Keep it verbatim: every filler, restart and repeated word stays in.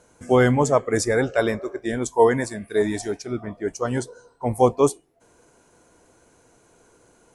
Podemos apreciar el talento que tienen los jóvenes entre dieciocho y los veintiocho años con fotos